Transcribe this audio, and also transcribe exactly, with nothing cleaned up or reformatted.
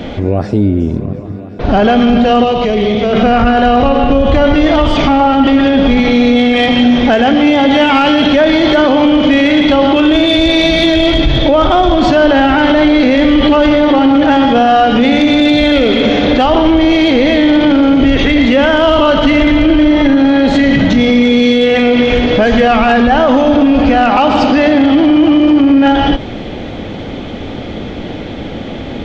الرحيم. ألم تر كيف فعل ربك بأصحاب الفيل ألم يجعل كيدهم في تضليل وأرسل عليهم طيرا أبابيل ترميهم بحجارة من سجيل فجعلهم كعصف